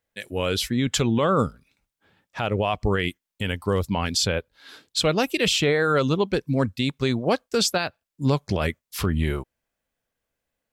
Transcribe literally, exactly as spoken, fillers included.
it was for you to learn how to operate in a growth mindset. So I'd like you to share a little bit more deeply, what does that look like for you?